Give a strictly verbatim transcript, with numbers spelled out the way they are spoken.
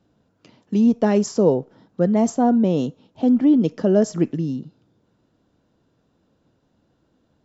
Lee Dai Soh Vanessa Mae Henry Nicholas Ridley